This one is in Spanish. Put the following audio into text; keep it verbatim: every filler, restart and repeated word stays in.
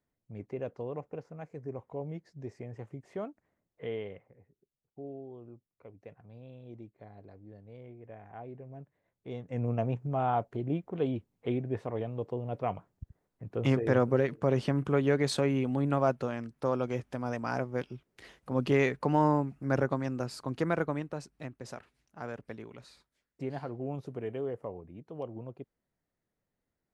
meter a todos los personajes de los cómics de ciencia ficción, eh, Hulk, Capitán América, la Viuda Negra, Iron Man, en, en una misma película y, e ir desarrollando toda una trama. Eh, Entonces, pero por, e- por ejemplo, yo que soy muy novato en todo lo que es tema de Marvel, como que, ¿cómo me recomiendas? ¿Con qué me recomiendas empezar a ver películas? ¿tienes algún superhéroe favorito o alguno que